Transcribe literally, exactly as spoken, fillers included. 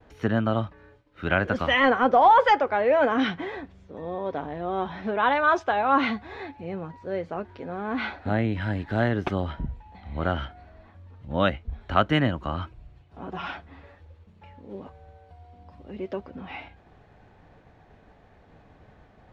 失恋だろ。振られたか。うるせえな、どうせとか言うな。そうだよ、振られましたよ。今ついさっきな。はいはい、帰るぞ。ほら、おい、立てねえのか。まだ今日は帰りたくない。